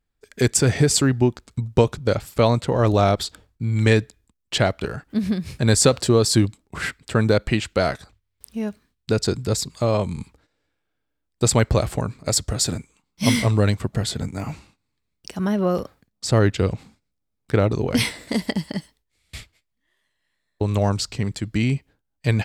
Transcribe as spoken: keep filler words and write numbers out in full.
it's a history book book that fell into our laps mid chapter, mm-hmm. and it's up to us to whoosh, turn that page back. Yeah, that's it. That's um, that's my platform as a president. I'm, I'm running for president now. Got my vote. Sorry, Joe. Get out of the way. Norms came to be, and